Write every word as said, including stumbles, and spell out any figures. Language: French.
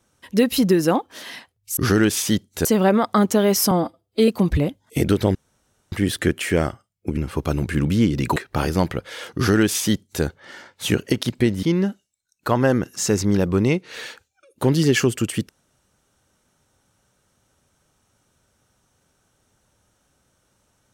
depuis deux ans. Je le cite. C'est vraiment intéressant et complet. Et d'autant plus que tu as, ou il ne faut pas non plus l'oublier, il y a des groupes. Par exemple, je le cite sur Wikipédia, quand même seize mille abonnés, qu'on dise les choses tout de suite.